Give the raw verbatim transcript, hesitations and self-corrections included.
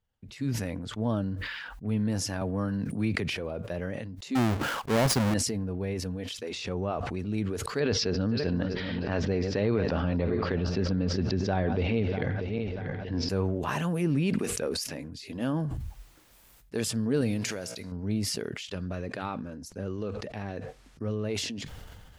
two things. One, we miss how we're, we could show up better. And two, we're also missing the ways in which they show up. We lead with criticisms, and as they say, with behind every criticism is a desired behavior. And so why don't we lead with those things, you know? There's some really interesting research done by the Gottmans that looked at relationship